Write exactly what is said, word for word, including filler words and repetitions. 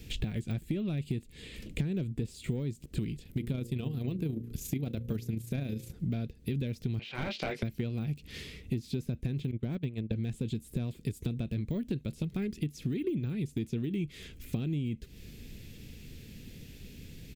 hashtags, I feel like it kind of destroys the tweet, because, you know, I want to see what that person says, but if there's too much hashtags, I feel like it's just attention grabbing, and the message itself is not that important. But sometimes it's really nice. It's a really funny